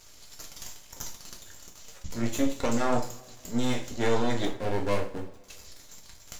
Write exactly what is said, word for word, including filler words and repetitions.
Включить канал «Не диалоги о рыбалке».